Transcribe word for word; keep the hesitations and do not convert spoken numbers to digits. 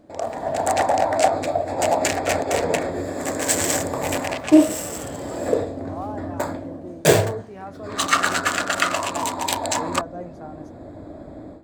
इतिहास वाले इंसान है।